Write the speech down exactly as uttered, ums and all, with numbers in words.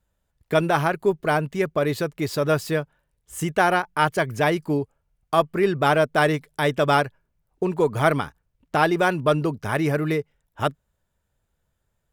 कन्दहारको प्रान्तीय परिषद्की सदस्य सितारा आचक्जाईको अप्रिल बाह्र तारिख आइतबार उनको घरमा तालिबान बन्दुकधारीहरूले हत